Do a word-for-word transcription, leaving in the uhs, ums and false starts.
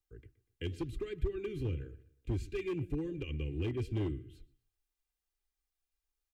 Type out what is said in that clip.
and subscribe to our newsletter to stay informed on the latest news.